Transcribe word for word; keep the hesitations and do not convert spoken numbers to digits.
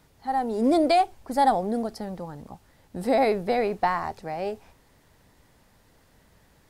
사람이 있는데 그 사람 없는 것처럼 행동하는 거. Very, very bad, right?